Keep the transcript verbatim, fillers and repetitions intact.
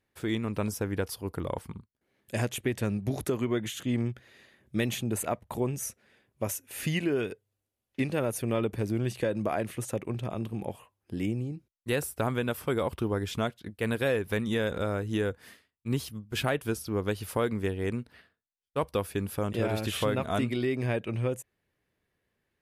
für ihn und dann ist er wieder zurückgelaufen. Er hat später ein Buch darüber geschrieben, Menschen des Abgrunds, was viele internationale Persönlichkeiten beeinflusst hat, unter anderem auch Lenin. Yes, da haben wir in der Folge auch drüber geschnackt. Generell, wenn ihr äh, hier nicht Bescheid wisst, über welche Folgen wir reden, stoppt auf jeden Fall und ja, hört euch die Folgen an. Schnappt die Gelegenheit und hört